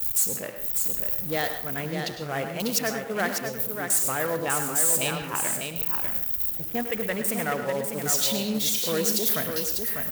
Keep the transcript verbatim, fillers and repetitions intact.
Okay, okay. Yet, when I need Yet, to provide any type of directive, we spiral down the same pattern. I can't think of anything in our world that has changed or is different.